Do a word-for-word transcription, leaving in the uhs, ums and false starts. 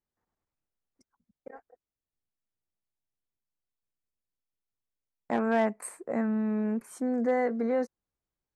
Evet, em, şimdi biliyorsun.